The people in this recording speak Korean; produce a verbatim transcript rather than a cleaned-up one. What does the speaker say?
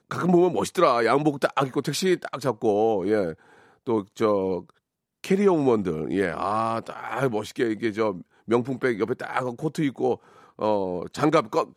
가끔 보면 멋있더라. 양복 딱 입고 택시 딱 잡고, 예. 또, 저, 캐리어 우먼들, 예. 아, 딱 멋있게, 이게 저, 명품백 옆에 딱 코트 입고, 어, 장갑, 꺼,